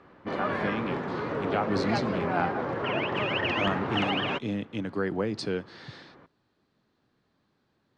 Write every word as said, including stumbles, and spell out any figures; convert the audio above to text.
kind of thing, and, and God was using me in that um, in, in, in a great way to